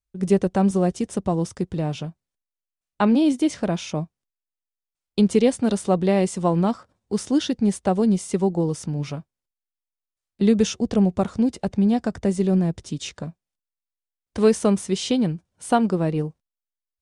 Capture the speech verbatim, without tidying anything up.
Где-то там золотится полоской пляжа. А мне и здесь хорошо. Интересно, расслабляясь в волнах, услышать ни с того ни с сего голос мужа. Любишь утром упорхнуть от меня, как та зеленая птичка. Твой сон священен, сам говорил.